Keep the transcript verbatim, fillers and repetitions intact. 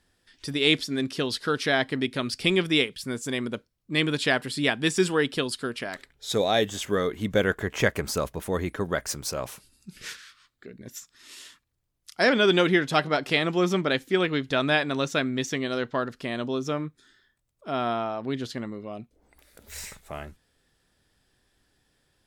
to the apes and then kills Kerchak and becomes King of the Apes. And that's the name of the name of the chapter. So yeah, this is where he kills Kerchak. So I just wrote, he better Kerchak himself before he corrects himself. Goodness. I have another note here to talk about cannibalism, but I feel like we've done that. And unless I'm missing another part of cannibalism, uh, we're just going to move on. Fine.